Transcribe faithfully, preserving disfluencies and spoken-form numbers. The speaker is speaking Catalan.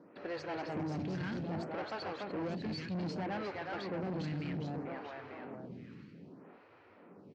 Després de la signatura, les tropes austríaques iniciaren l'ocupació de Bohèmia.